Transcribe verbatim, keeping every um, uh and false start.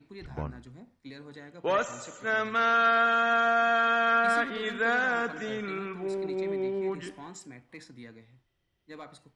पूरी धारणा जो है क्लियर हो जाएगा। इसके नीचे में देखिए रिस्पॉन्स मैट्रिक्स दिया गया है। जब आप इसको